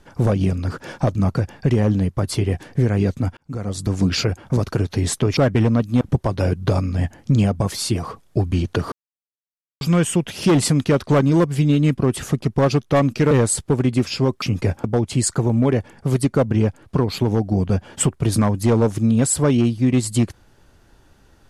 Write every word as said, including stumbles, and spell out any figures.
военных. Однако реальные потери, вероятно, гораздо выше. В открытый источник кабеля на дне попадают данные не обо всех убитых. Окружной суд Хельсинки отклонил обвинение против экипажа танкера «С», повредившего кшника Балтийского моря в декабре прошлого года. Суд признал дело вне своей юрисдикции.